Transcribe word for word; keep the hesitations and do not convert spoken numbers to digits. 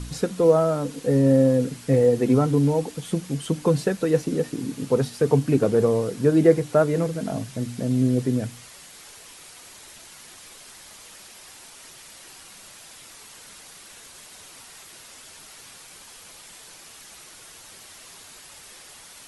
concepto va eh, eh, derivando un nuevo sub- subconcepto y así y así, y por eso se complica, pero yo diría que está bien ordenado, en, en mi opinión.